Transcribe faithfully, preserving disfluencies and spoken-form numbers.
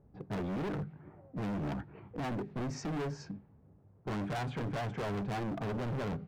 a year anymore. And we see this going faster and faster all the time. We're going to have a